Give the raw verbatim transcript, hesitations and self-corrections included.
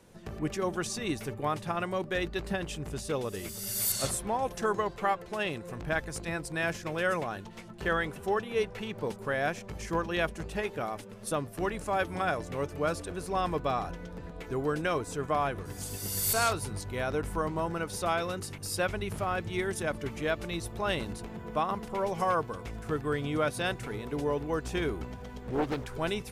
which oversees the Guantanamo Bay Detention Facility. A small turboprop plane from Pakistan's national airline carrying forty-eight people crashed shortly after takeoff some forty-five miles northwest of Islamabad. There were no survivors. Thousands gathered for a moment of silence seventy-five years after Japanese planes bombed Pearl Harbor, triggering U S entry into World War Two. More than twenty-three